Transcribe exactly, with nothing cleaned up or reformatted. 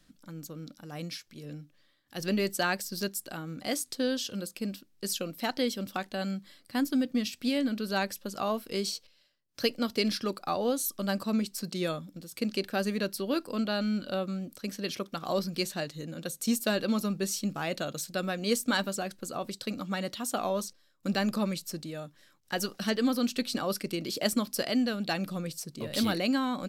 an so ein Alleinspielen. Also wenn du jetzt sagst, du sitzt am Esstisch und das Kind ist schon fertig und fragt dann, kannst du mit mir spielen? Und du sagst, pass auf, ich trinke noch den Schluck aus und dann komme ich zu dir. Und das Kind geht quasi wieder zurück und dann ähm, trinkst du den Schluck nach aus und gehst halt hin. Und das ziehst du halt immer so ein bisschen weiter, dass du dann beim nächsten Mal einfach sagst, pass auf, ich trinke noch meine Tasse aus und dann komme ich zu dir. Also halt immer so ein Stückchen ausgedehnt. Ich esse noch zu Ende und dann komme ich zu dir. Okay. Immer länger